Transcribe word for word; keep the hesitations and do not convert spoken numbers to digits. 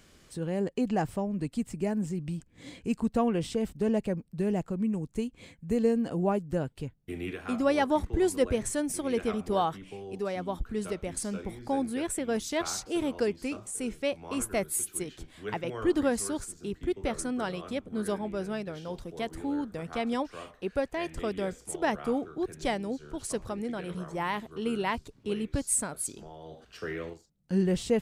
et de la faune de Kitigan-Zibi. Écoutons le chef de la, de la communauté, Dylan White Duck. Il doit y avoir plus de personnes sur le territoire. Il doit y avoir plus de personnes pour conduire ces recherches et récolter ces faits et statistiques. Avec plus de ressources et plus de personnes dans l'équipe, nous aurons besoin d'un autre quatre roues, d'un camion et peut-être d'un petit bateau ou de canot pour se promener dans les rivières, les lacs et les petits sentiers. Le chef